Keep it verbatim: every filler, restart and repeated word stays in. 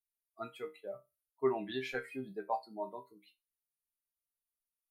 Antioquia, Colombie, chef-lieu du département d'Antioquia.